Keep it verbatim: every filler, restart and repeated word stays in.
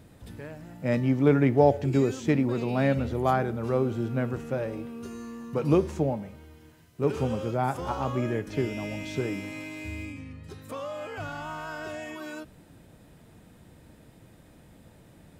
And you've literally walked into a city where the Lamb is the light and the roses never fade. But look for me. Look for me, because I, I'll be there too, and I want to see you.